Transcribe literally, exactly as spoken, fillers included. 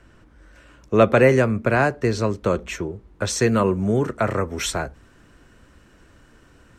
L'aparell emprat és el totxo, essent el mur arrebossat.